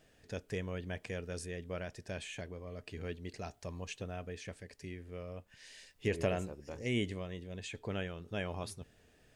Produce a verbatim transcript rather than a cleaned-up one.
A téma, hogy megkérdezi egy baráti társaságban valaki, hogy mit láttam mostanában, és effektív uh, hirtelen... Így van, így van, és akkor nagyon, nagyon hasznos.